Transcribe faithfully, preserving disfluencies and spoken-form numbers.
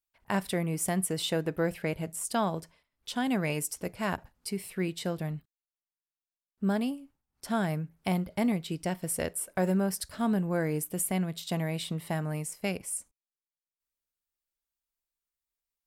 After a new census showed the birth rate had stalled, China raised the cap to three children. Money, time, and energy deficits are the most common worries the sandwich generation families face.